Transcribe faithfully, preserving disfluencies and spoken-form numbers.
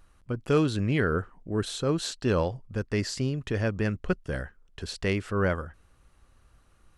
But those nearer were so still that they seemed to have been put there to stay forever.